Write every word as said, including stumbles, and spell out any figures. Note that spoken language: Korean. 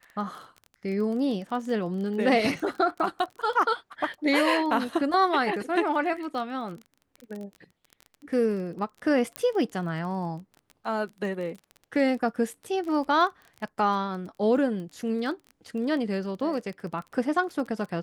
아 내용이 사실 네. 없는데 내용 아. 그나마 이제 설명을 해 보자면 네. 그 마크의 스티브 있잖아요. 아 네네. 그러니까 그 스티브가 약간 어른 중년? 중년이 돼서도 네. 이제 그 마크 세상 속에서 계속